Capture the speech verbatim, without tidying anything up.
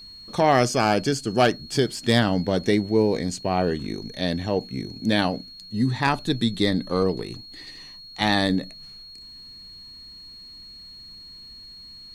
car aside, just to write tips down, but they will inspire you and help you. Now, you have to begin early. And